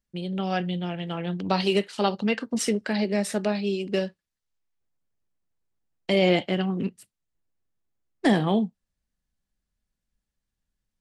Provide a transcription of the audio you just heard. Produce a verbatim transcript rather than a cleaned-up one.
Enorme, enorme, enorme. Uma barriga que eu falava, como é que eu consigo carregar essa barriga? É, era um... Não,